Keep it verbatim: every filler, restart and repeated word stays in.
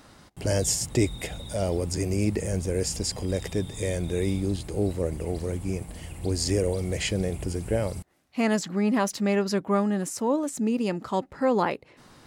Plants take uh, what they need and the rest is collected and reused over and over again with zero emission into the ground. Hannah's greenhouse tomatoes are grown in a soilless medium called perlite.